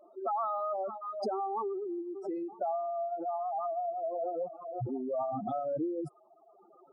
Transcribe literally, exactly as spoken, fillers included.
चांद सितारा हुआ हर